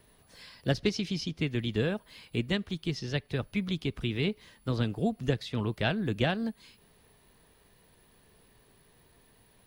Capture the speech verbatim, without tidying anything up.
La spécificité de Leader est d'impliquer ces acteurs publics et privés dans un groupe d'action locale, le G A L,